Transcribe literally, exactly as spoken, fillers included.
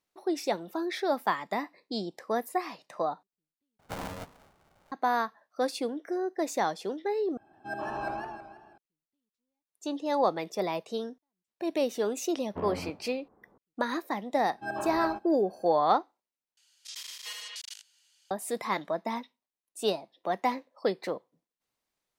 会想方设法的一拖再拖。爸爸和熊哥哥、小熊妹妹。今天我们就来听贝贝熊系列故事之麻烦的家务活。斯坦伯丹、简伯丹绘著，